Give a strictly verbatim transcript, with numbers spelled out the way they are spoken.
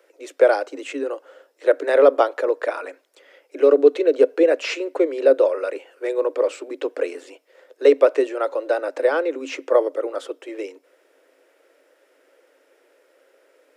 Disperati decidono di rapinare la banca locale. Il loro bottino è di appena cinquemila dollari, vengono però subito presi. Lei patteggia una condanna a tre anni, lui ci prova per una sotto i venti.